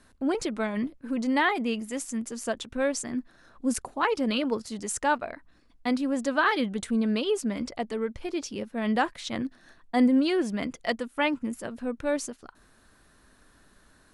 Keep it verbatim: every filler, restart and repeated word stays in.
Winterbourne, who denied the existence of such a person, was quite unable to discover, and he was divided between amazement at the rapidity of her induction and amusement at the frankness of her persiflage.